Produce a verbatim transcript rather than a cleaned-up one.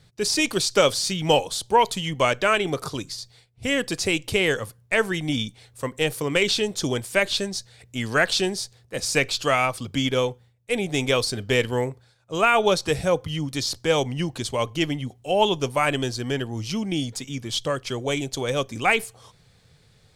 The Secret Stuff Sea Moss, brought to you by Donnie McLeese, here to take care of every need from inflammation to infections, erections, that sex drive, libido, anything else in the bedroom. Allow us to help you dispel mucus while giving you all of the vitamins and minerals you need to either start your way into a healthy life